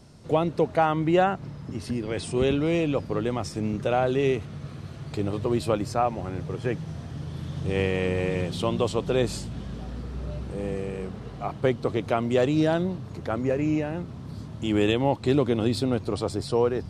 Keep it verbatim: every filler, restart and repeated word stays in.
¿Cuánto cambia y si resuelve los problemas centrales que nosotros visualizamos en el proyecto? Eh, son dos o tres eh, aspectos que cambiarían, que cambiarían y veremos qué es lo que nos dicen nuestros asesores.